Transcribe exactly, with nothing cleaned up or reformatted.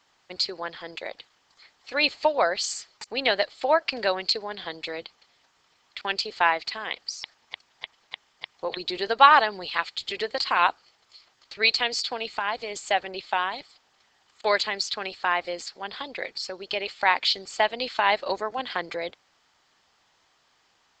into one hundred. three fourths, we know that four can go into one hundred twenty-five times. What we do to the bottom, we have to do to the top. three times twenty-five is seventy-five. four times twenty-five is one hundred. So we get a fraction seventy-five over one hundred.